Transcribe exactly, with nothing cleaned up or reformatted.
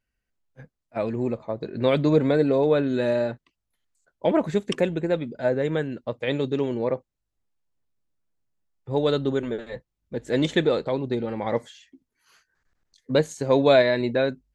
اقوله لك حاضر. نوع الدوبرمان اللي هو ال... عمرك ما شفت كلب كده بيبقى دايما قاطعين له ديله من ورا؟ هو ده الدوبرمان. ما تسالنيش ليه بيقطعوا له ديله، انا ما اعرفش. بس هو يعني ده